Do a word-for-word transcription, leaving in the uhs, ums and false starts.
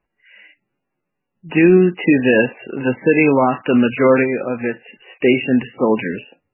Due to this, the city lost a majority of its stationed soldiers.